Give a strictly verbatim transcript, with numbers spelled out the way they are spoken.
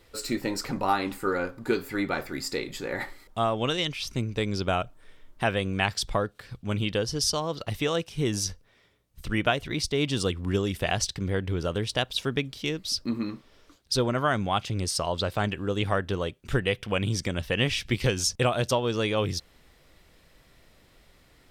Those two things combined for a good three by three stage there. Uh, one of the interesting things about having Max Park when he does his solves, I feel like his three by three stage is like really fast compared to his other steps for big cubes. Mm-hmm. So whenever I'm watching his solves, I find it really hard to like predict when he's going to finish, because it, it's always like, oh, he's